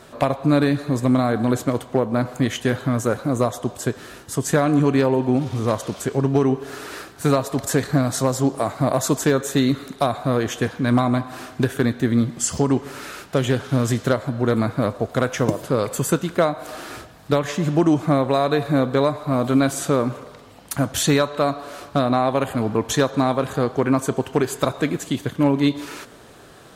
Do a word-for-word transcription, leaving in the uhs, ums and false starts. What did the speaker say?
partnery, to znamená, jednali jsme odpoledne ještě se zástupci sociálního dialogu, se zástupci odboru, se zástupci svazů a asociací a ještě nemáme definitivní shodu, takže zítra budeme pokračovat. Co se týká dalších bodů vlády, byla dnes přijata návrh, nebo byl přijat návrh koordinace podpory strategických technologií.